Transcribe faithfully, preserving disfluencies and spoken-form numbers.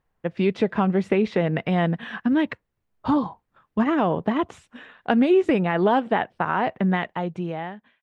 a future conversation. And I'm like, oh, wow, that's amazing. I love that thought and that idea.